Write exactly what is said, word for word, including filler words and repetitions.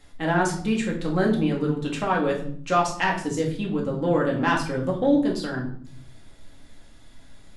and asked Dietrich to lend me a little to try with. Joss acts as if he were the lord and master of the whole concern.